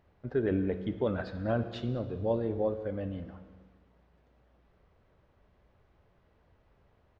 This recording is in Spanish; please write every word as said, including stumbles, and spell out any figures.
del equipo nacional chino de voleibol femenino.